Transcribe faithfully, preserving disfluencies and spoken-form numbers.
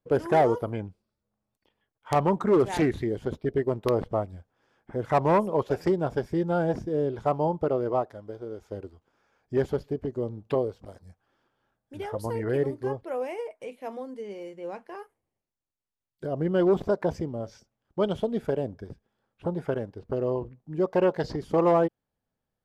Pescado ¿Crudo? también. Jamón crudo, sí, Claro. sí, eso es típico en toda España. El jamón o cecina, cecina es el jamón pero de vaca en vez de de cerdo. Y eso es típico en toda España. El Mira, vos jamón sabés que nunca ibérico. probé el jamón de, de vaca. A mí me gusta casi más. Bueno, son diferentes, son diferentes, pero yo creo que si solo hay